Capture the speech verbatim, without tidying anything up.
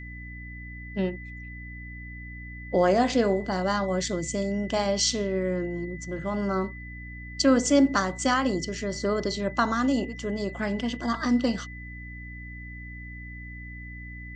嗯，我要是有五百万，我首先应该是嗯怎么说呢？就先把家里就是所有的就是爸妈那个就那一块儿，应该是把它安顿好。